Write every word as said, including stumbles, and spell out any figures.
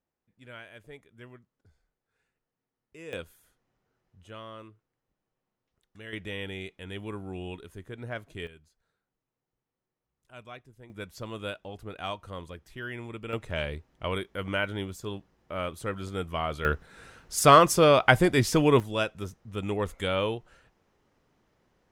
you know, I, I think there would, if John married Danny and they would have ruled, if they couldn't have kids, I'd like to think that some of the ultimate outcomes, like Tyrion would have been okay. I would imagine he was still uh, served as an advisor. Sansa, I think they still would have let the the North go.